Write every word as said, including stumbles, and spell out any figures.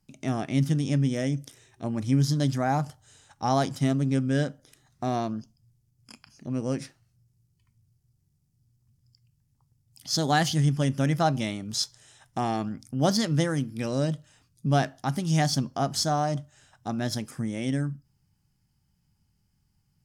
uh, into the N B A um, when he was in the draft. I liked him a good bit. Um, let me look. So last year he played thirty-five games. Um, wasn't very good, but I think he has some upside um, as a creator.